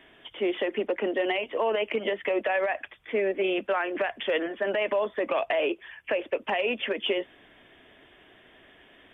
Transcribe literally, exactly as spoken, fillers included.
to so people can donate, or they can just go direct to the blind veterans. And they've also got a Facebook page, which is